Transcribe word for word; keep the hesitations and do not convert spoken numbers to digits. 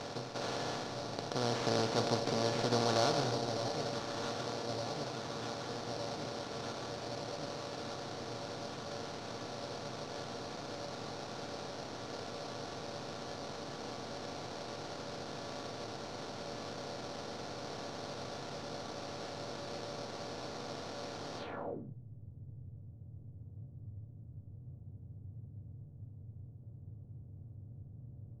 Daqui a pouquinho, deixa eu dar uma olhada.